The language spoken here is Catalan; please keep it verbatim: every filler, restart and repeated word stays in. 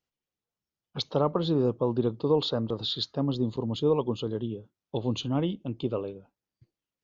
Estarà presidida pel director del Centre de Sistemes d'Informació de la Conselleria, o funcionari en qui delegue.